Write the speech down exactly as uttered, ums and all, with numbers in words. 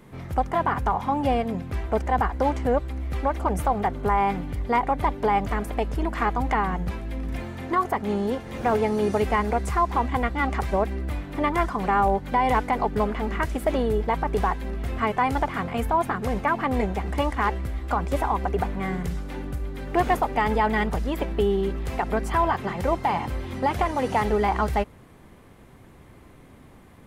รถกระบะต่อห้องเย็นรถกระบะตู้ทึบรถขนส่งดัดแปลงและรถดัดแปลงตามสเปคที่ลูกค้าต้องการนอกจากนี้เรายังมีบริการรถเช่าพร้อมพนักงานขับรถพนักงานของเราได้รับการอบรมทั้งภาคทฤษฎีและปฏิบัติภายใต้มาตรฐาน ไอ เอส โอ สามหมื่นเก้าพันหนึ่ง อย่างเคร่งครัดก่อนที่จะออกปฏิบัติงานด้วยประสบการณ์ยาวนานกว่ายี่สิบปีกับรถเช่าหลากหลายรูปแบบและการบริการดูแลเอาใจ